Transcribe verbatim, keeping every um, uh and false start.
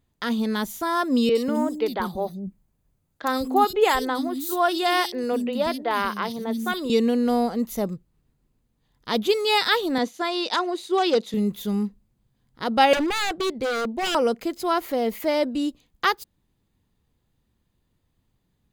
ahenasan mmienu deda hɔ. Kanko bi a n'ahosuo yɛ nnodoeɛ da ahenasan mmienu no ntam. Adwinneɛ ahenasan yi ahosuo yɛ tuntum. Abarimaa bi de bɔɔlo ketewa fɛɛfɛɛ bi ato